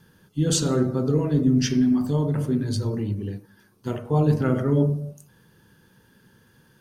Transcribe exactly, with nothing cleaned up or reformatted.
Io sarò il padrone di un cinematografo inesauribile, dal quale trarrò